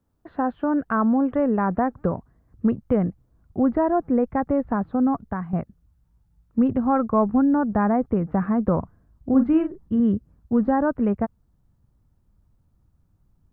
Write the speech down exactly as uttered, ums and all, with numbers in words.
ᱥᱟᱥᱚᱱ ᱟᱢᱚᱞ ᱨᱮ ᱞᱟᱫᱟᱠᱷ ᱫᱚ ᱢᱤᱫᱴᱟᱝ ᱩᱡᱟᱨᱚᱛ ᱞᱮᱠᱟᱛᱮ ᱥᱟᱥᱚᱱᱚᱜ ᱛᱟᱦᱮᱸᱫ, ᱢᱤᱫᱦᱚᱲ ᱜᱚᱵᱷᱚᱨᱱᱚᱨ ᱫᱟᱨᱟᱭᱛᱮ ᱡᱟᱦᱟᱸᱭ ᱫᱚ ᱩᱡᱤᱨᱼ ᱤ ᱩᱡᱟᱨᱚᱛ ᱞᱮᱠᱟᱛᱮ